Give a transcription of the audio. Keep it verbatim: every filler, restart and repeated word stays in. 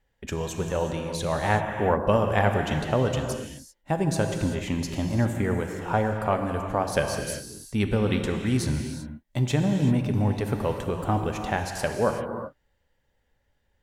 Individuals with L Ds are at or above average intelligence. Having such conditions can interfere with higher cognitive processes, the ability to reason, and generally make it more difficult to accomplish tasks at work.